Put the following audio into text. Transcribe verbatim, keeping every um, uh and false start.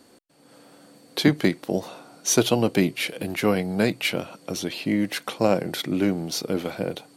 Two people sit on a beach enjoying nature as a huge cloud looms overhead.